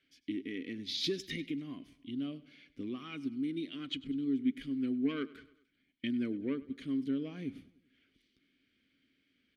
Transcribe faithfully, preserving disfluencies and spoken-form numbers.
It, it, and it's just taking off, you know? The lives of many entrepreneurs become their work, and their work becomes their life.